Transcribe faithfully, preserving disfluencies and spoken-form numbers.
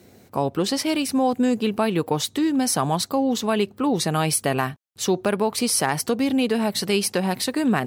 Kaupluses Herismood müügil palju kostüüme, samas ka uus valik bluuse naistele. Superboxis säästupirnid üheksateist üheksakümmend,